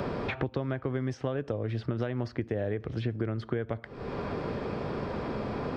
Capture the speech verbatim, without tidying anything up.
Až potom jako vymysleli to, že jsme vzali moskytiéry, protože v Grónsku je pak